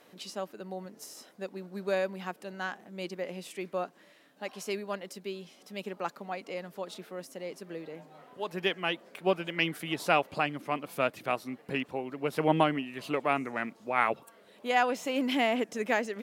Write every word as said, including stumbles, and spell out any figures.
yourself at the moments that we, we were, and we have done that and made a bit of history. But like you say, we wanted to be to make it a black and white day, and unfortunately for us today, it's a blue day. What did it make? What did it mean for yourself playing in front of thirty thousand people? Was there one moment you just looked around and went, "Wow"? Yeah, I was saying uh, to the guys at